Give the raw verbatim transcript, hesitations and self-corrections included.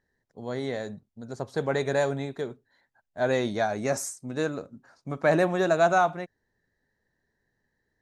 वही है, मतलब सबसे बड़े ग्रह उन्हीं के। अरे यार, यस, मुझे ल- मैं पहले मुझे लगा था आपने